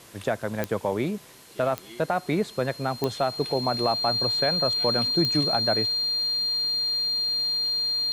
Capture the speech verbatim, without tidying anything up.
sejak Kabinet Jokowi, tetapi sebanyak enam puluh satu koma delapan persen respon yang setuju ada risiko